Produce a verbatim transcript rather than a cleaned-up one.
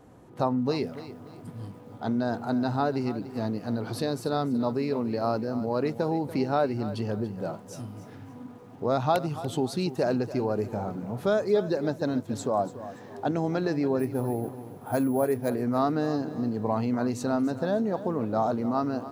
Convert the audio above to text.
تنظير أن أن هذه يعني أن الحسين عليه السلام نظير لآدم ورثه في هذه الجهة بالذات، وهذه خصوصيته التي ورثها منه. فيبدأ مثلا في السؤال أنه ما الذي ورثه؟ هل ورث الإمامة من إبراهيم عليه السلام مثلا؟ يقولون لا، الإمامة